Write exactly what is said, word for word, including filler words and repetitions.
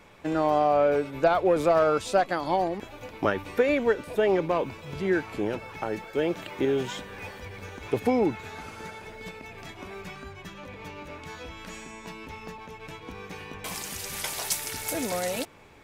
And uh, that was our second home. My favorite thing about deer camp, I think, is the food. Good morning.